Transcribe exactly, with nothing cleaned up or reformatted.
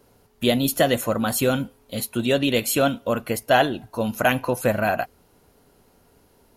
Pianista de formación, estudió dirección orquestal con Franco Ferrara.